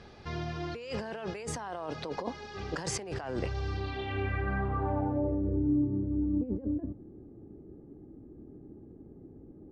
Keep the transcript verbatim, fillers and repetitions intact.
बेघर और बेसहारा औरतों को घर से निकाल दे।